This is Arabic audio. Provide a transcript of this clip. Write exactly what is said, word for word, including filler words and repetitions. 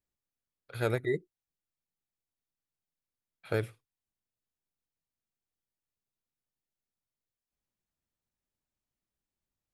خلاك ايه؟ حلو.